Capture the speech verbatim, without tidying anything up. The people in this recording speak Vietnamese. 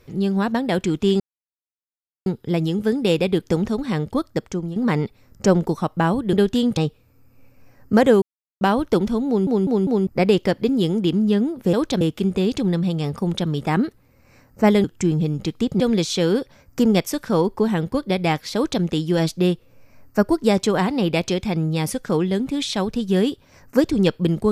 nhân hóa bán đảo Triều Tiên là những vấn đề đã được Tổng thống Hàn Quốc tập trung nhấn mạnh trong cuộc họp báo đầu tiên này. Mở đầu báo, Tổng thống Moon Moon Moon Moon đã đề cập đến những điểm nhấn về đấu tranh về kinh tế trong năm hai không một tám. Và lần truyền hình trực tiếp trong lịch sử, kim ngạch xuất khẩu của Hàn Quốc đã đạt sáu trăm tỷ đô la, và quốc gia châu Á này đã trở thành nhà xuất khẩu lớn thứ sáu thế giới, với thu nhập bình quân